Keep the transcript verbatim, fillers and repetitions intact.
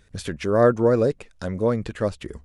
Mister Gerard Roylake, I'm going to trust you.